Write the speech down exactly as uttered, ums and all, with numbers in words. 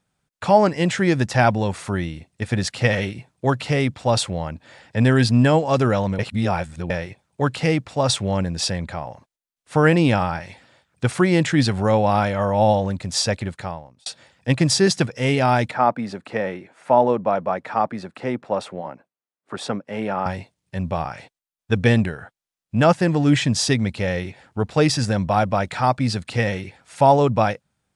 Call an entry of the Tableau free if it is K or K plus one, and there is no other element of the K or K plus one in the same column. For any I, the free entries of row I are all in consecutive columns and consist of A I copies of K followed by by copies of K plus one for some A I and by. The Bender Nuth involution sigma K replaces them by by copies of K followed by